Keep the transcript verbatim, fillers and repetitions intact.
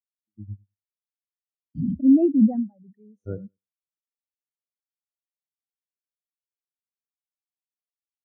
It may be done by degrees. Right.